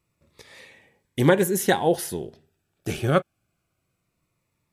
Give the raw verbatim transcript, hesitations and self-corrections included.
Ich meine, das ist ja auch so. Der Jörg